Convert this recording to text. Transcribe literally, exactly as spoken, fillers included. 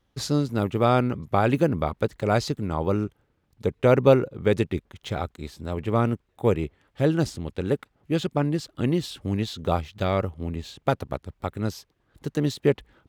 تٔمہِ سٕنٛز نوجوان بالغن باپتھ classic novel the trouble with دِ ٹک چھےٚ أکِس نوجوان کورِ، ہیٚلنس مُتعلِق یۄسہٕ پنٛنس أنِس ہوٗنِس گاشدار ہوٗنِس پتہٕ پتہٕ پکنس تہٕ تٔمِس پیٚٹھ